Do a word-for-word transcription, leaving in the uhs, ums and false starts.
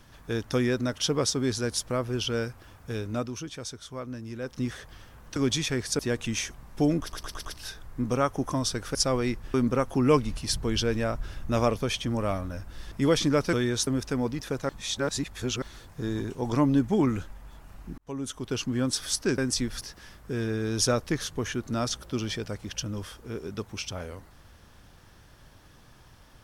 to jednak trzeba sobie zdać sprawę, że nadużycia seksualne nieletnich, tego dzisiaj chcę jakiś punkt braku konsekwencji, całej braku logiki spojrzenia na wartości moralne. I właśnie dlatego jesteśmy w tę modlitwę tak że ogromny ból, po ludzku też mówiąc wstyd, za tych spośród nas, którzy się takich czynów dopuszczają.